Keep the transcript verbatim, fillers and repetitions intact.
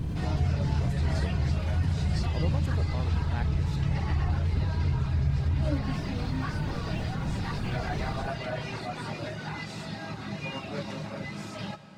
Although much of the fun is practice.